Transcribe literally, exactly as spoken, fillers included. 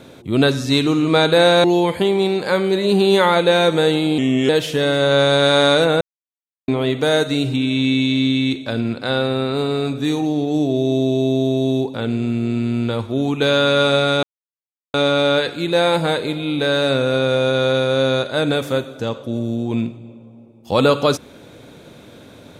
ينزل الملائكة روح من أمره على من يشاء من عباده أن أنذروا أنه لا إله إلا أنا فاتقون. خلق